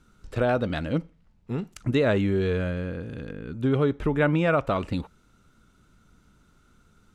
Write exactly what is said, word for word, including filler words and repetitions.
träder med nu. Mm. Det är ju, du har ju programmerat allting.